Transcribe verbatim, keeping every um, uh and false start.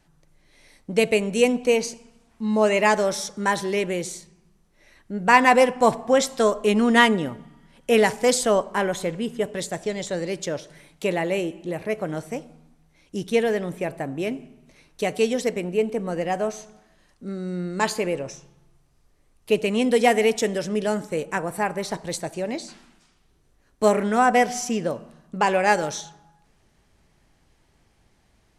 de pendientes moderados más leves, van a haber pospuesto en un año el acceso a los servicios, prestaciones o derechos que la ley les reconoce. Y quiero denunciar también que aquellos dependientes moderados mmm, más severos, que teniendo ya derecho en dos mil once a gozar de esas prestaciones, por no haber sido valorados